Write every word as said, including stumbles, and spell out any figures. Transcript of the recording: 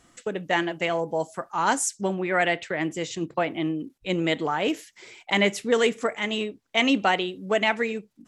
would have been available for us when we were at a transition point in, in midlife. And it's really for any anybody, whenever you